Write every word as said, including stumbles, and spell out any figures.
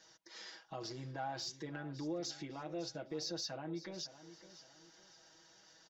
Els llindars tenen dues filades de peces ceràmiques